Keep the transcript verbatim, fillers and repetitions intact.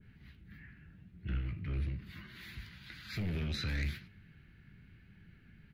No, it doesn't. Some of those say